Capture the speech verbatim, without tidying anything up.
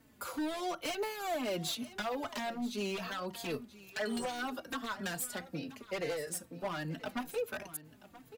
Cool image. O M G, how cute. I love the hot mess technique. It is one of my favorites.